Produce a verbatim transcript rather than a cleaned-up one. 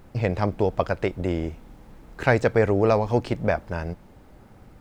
เห็นทำตัวปกติดีใครจะไปรู้แล้วว่าเขาคิดแบบนั้น